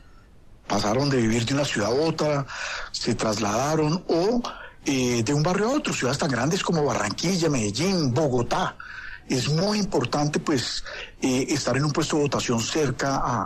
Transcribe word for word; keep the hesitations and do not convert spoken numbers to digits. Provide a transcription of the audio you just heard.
pasaron de vivir de una ciudad a otra, se trasladaron, o eh, de un barrio a otro, ciudades tan grandes como Barranquilla, Medellín, Bogotá. Es muy importante pues eh, estar en un puesto de votación cerca a